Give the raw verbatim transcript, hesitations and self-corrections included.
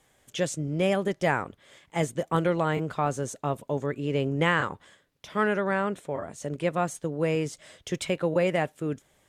Just nailed it down as the underlying causes of overeating. Now, turn it around for us and give us the ways to take away that food